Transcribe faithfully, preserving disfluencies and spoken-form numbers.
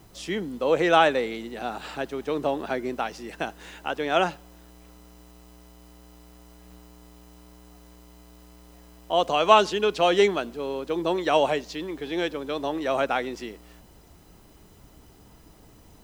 選唔到希拉里啊做總統係件大事啊！仲有咧，哦，台灣選到蔡英文做總統，又係選佢選佢做總統，又係大件事。